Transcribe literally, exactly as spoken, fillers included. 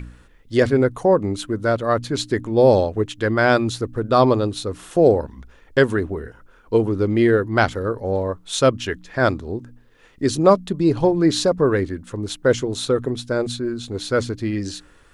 Yet in accordance with that artistic law which demands the predominance of form everywhere over the mere matter or subject handled, is not to be wholly separated from the special circumstances, necessities,